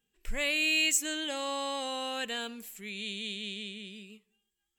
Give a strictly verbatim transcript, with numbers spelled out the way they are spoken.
Praise the Lord, I'm free.